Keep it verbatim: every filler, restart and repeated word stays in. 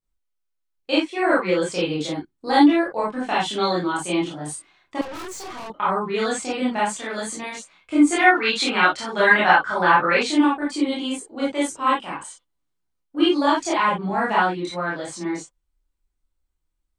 If you're a real estate agent, lender, or professional in Los Angeles that wants to help our real estate investor listeners, consider reaching out to learn about collaboration opportunities with this podcast. We'd love to add more value to our listeners